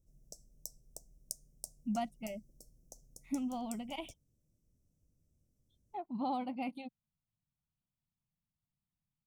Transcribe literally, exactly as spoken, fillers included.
बच गए। वो उड़ गए। वो उड़ गए क्यों?